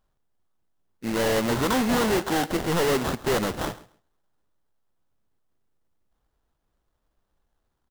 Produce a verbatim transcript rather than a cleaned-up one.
É, mas eu não vi ali o que que rolou desse pênalti.